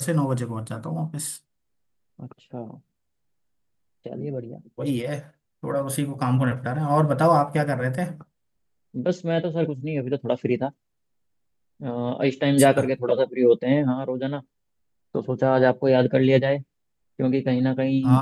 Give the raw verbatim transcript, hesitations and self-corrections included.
से नौ बजे पहुंच जाता हूँ ऑफिस। अच्छा, चलिए बढ़िया। वही है, थोड़ा उसी को काम को निपटा रहे हैं। और बताओ आप क्या कर रहे थे? बस मैं तो सर कुछ नहीं, अभी तो थोड़ा फ्री था। अ, इस टाइम जा अच्छा। करके थोड़ा सा फ्री होते हैं हाँ रोजाना। तो सोचा आज आपको याद कर लिया जाए, क्योंकि कहीं ना कहीं हाँ